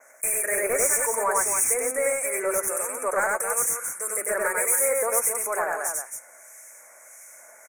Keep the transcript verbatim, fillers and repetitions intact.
Él regresa como asistente en los Toronto Raptors, donde permanece dos temporadas.